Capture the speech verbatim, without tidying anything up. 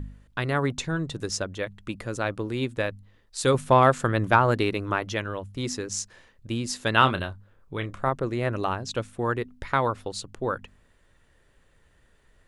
I now return to the subject because I believe that, so far from invalidating my general thesis, these phenomena, when properly analyzed, afford it powerful support.